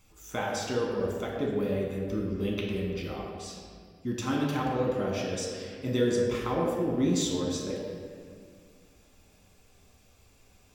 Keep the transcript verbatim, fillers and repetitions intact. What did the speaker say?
faster or effective way than through LinkedIn Jobs. Your time and capital are precious, and there is a powerful resource that